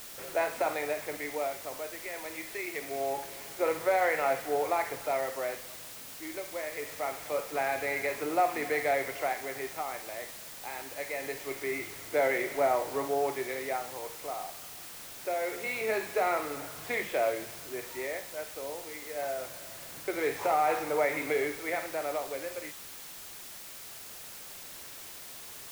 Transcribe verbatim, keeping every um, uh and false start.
That's something that can be worked on. But again, when you see him walk, he's got a very nice walk, like a thoroughbred. You look where his front foot's landing, he gets a lovely big overtrack with his hind leg. And again, this would be very well rewarded in a young horse class. So he has done two shows this year, that's all. We, uh, because of his size and the way he moves, we haven't done a lot with him, but he's